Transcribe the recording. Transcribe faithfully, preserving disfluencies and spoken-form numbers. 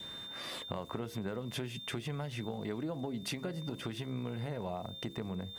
어, 그렇습니다. 여러분 조시, 조심하시고 예, 우리가 뭐 지금까지도 조심을 해왔기 때문에